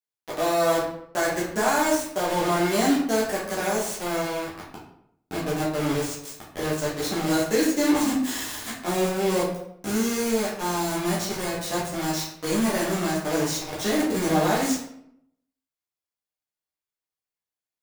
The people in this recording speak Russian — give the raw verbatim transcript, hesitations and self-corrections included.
Тогда, с того момента, как раз мы познакомились с Афишем Монастырским, вот, и а, начали общаться наши тренеры, ну, мы оставались еще в Джере, тренировались.